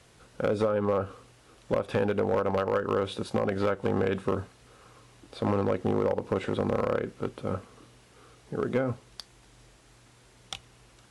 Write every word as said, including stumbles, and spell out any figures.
as I'm uh, left-handed and wide on my right wrist, it's not exactly made for someone like me with all the pushers on the right, but uh, here we go.